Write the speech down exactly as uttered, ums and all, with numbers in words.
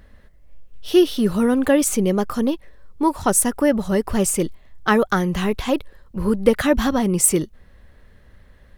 সেই শিহৰণকাৰী চিনেমাখনে মোক সঁচাকৈয়ে ভয় খুৱাইছিল আৰু আন্ধাৰ ঠাইত ভূত দেখাৰ ভাব আনিছিল।